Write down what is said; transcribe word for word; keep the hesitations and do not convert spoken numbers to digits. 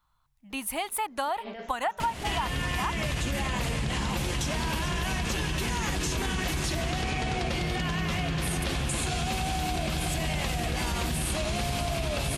डिझेलचे दर परत वाढले आहेत.